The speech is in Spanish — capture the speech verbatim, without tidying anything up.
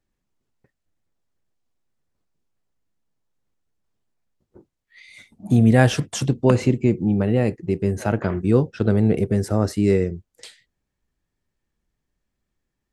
Y mirá, yo, yo te puedo decir que mi manera de, de pensar cambió. Yo también he pensado así de,